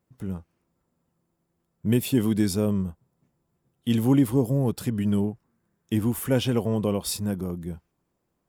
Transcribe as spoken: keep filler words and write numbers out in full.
Méfiez-vous des hommes. Ils vous livreront aux tribunaux et vous flagelleront dans leurs synagogues.